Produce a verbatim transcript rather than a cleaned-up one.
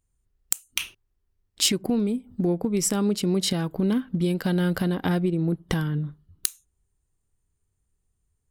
kikumi bw'okubisaamu kimu kyakuna byenkanankana abiri mu ttaano.